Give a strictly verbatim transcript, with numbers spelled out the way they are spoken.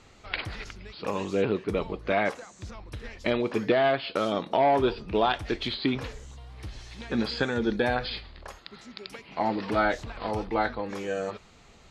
So they hook it up with that. And with the dash, um, all this black that you see in the center of the dash, all the black, all the black on the uh,